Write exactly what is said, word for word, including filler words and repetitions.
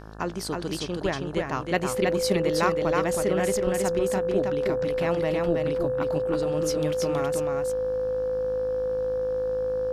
al di sotto dei cinque anni d'età. La distribuzione dell'acqua deve essere una responsabilità pubblica perché è un bene pubblico, ha concluso Monsignor Tomasi.